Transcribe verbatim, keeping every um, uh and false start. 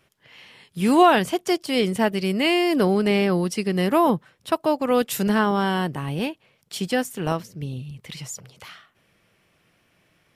유월 셋째 주에 인사드리는 오은의 오지근해로 첫 곡으로 준하와 나의 Jesus Loves Me 들으셨습니다.